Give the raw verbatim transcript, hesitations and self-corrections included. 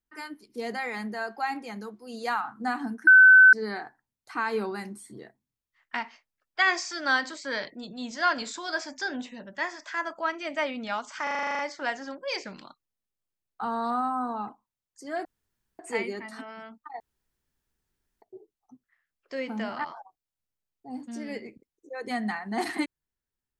跟别的人的观点都不一样，那很可能是他有问题。哎，但是呢，就是你你知道你说的是正确的，但是它的关键在于你要猜出来这是为什么。哦，只有姐姐疼爱，对的。哎，这个有点难的。